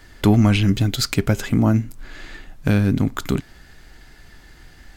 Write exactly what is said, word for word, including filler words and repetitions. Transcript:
Moi j'aime bien tout ce qui est patrimoine. Euh, donc